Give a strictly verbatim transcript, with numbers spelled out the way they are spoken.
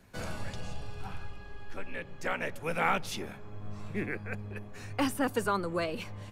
Couldn't have done it without you. S F is on the way.